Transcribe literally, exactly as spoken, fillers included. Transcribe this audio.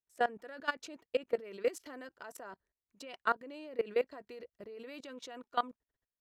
संत्रगाछींत एक रेल्वे स्थानक आसा जें आग्नेय रेल्वे खातीर रेल्वे जंक्शन कम